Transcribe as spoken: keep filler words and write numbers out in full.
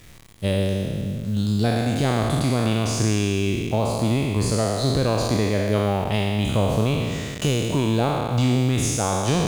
Eh, la dedichiamo a tutti quanti i nostri ospiti, in questo caso super ospite che abbiamo ai microfoni, che è quella di un messaggio